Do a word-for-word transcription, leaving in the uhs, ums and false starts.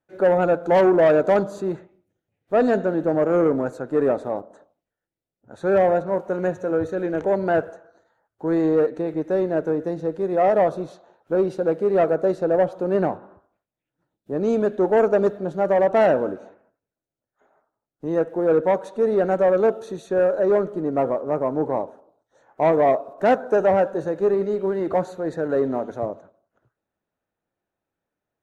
ikka vahel, et laula ja tantsi, väljenda nüüd oma rõõmu, et sa kirja saad. Sõjaväes noortel meestel oli selline komme, et kui keegi teine tõi teise kirja ära, siis lõi selle kirjaga teisele vastu nina. Ja nii mitu korda mitmes nädalapäev oli. Nii et kui oli paks kiri ja nädala lõpp, siis ei olnudki nii väga, väga mugav. Aga kätte taheti see kiri niikuinii kas või selle hinnaga saada.